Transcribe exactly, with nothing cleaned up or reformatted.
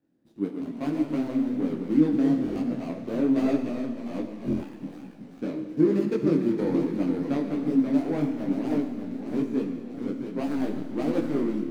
with funny things where real men talk about their love of food. So tune into Poopy Boys on the Celtic Network and listen, subscribe, write a